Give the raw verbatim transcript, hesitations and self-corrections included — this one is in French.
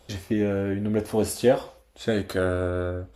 J'ai fait euh, une omelette forestière, tu sais, avec, euh,